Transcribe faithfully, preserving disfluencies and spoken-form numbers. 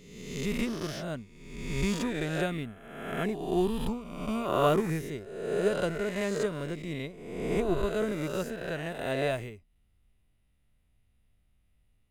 Benjamin आणि ओरुथू वारुघेसे या तंत्रज्ञांच्या मदतीने हे उपकरण विकसित करण्यात आले आहे.